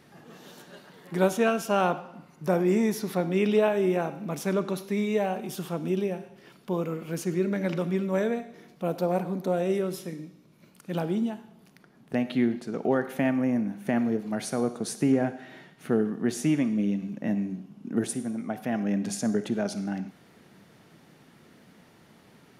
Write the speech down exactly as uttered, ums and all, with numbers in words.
Gracias a David y su familia y a Marcelo Costilla y su familia por recibirme en el dos mil nueve para trabajar junto a ellos en, en la viña. Thank you to the Orrick family and the family of Marcelo Costilla for receiving me and, and receiving my family in December two thousand nine.